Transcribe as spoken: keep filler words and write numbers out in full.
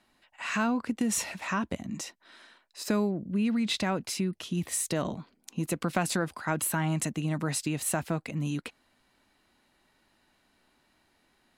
How could this have happened? So we reached out to Keith Still. He's a professor of crowd science at the University of Suffolk in the U K.